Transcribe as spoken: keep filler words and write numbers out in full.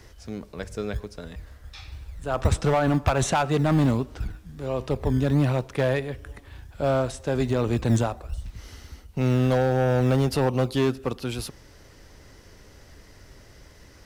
Jsem lehce znechucený. Zápas trval jenom padesát jedna minut. Bylo to poměrně hladké. Jak uh, jste viděl vy ten zápas? No, není co hodnotit, protože